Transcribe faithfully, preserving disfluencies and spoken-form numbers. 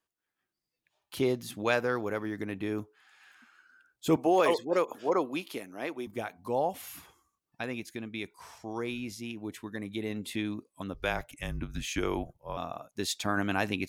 kids, weather, whatever you're going to do. So, boys, oh. what a what a weekend, right? We've got golf. I think it's going to be a crazy, which we're going to get into on the back end of the show, uh, this tournament. I think it's